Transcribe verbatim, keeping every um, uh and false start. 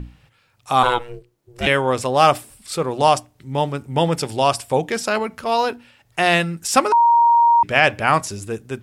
Um, there was a lot of sort of lost moment moments of lost focus, I would call it, and some of the bad bounces that the